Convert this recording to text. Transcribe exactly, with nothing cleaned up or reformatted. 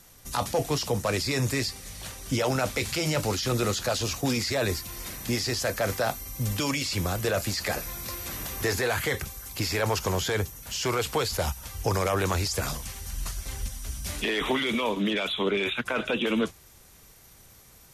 a pocos comparecientes y a una pequeña porción de los casos judiciales, dice esta carta durísima de la fiscal. Desde la J E P quisiéramos conocer su respuesta, honorable magistrado. Eh, Julio, no, mira, sobre esa carta yo no me